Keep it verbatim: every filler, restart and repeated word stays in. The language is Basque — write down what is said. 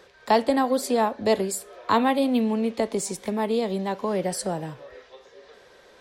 Kalte nagusia, berriz, amaren immunitate sistemari egindako erasoa da.